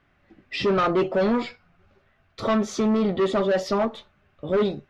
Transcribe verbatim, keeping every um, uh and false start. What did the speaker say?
Chemin d'Éconges, trente-six mille deux cent soixante Reuilly